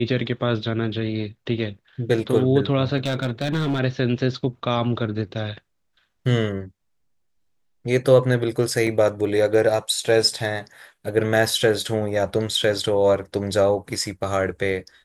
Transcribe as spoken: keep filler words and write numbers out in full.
Nature के पास जाना चाहिए, ठीक है। तो बिल्कुल वो थोड़ा बिल्कुल। सा क्या करता है ना, हमारे सेंसेस को काम कर देता है। हम्म। ये तो आपने बिल्कुल सही बात बोली। अगर आप स्ट्रेस्ड हैं, अगर मैं स्ट्रेस्ड हूँ या तुम स्ट्रेस्ड हो और तुम जाओ किसी पहाड़ पे